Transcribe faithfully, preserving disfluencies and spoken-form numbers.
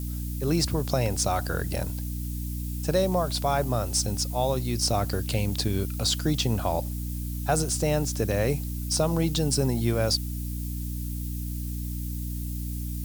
At least we're playing soccer again. Today marks five months since all of youth soccer came to a screeching halt. As it stands today, some regions in the U S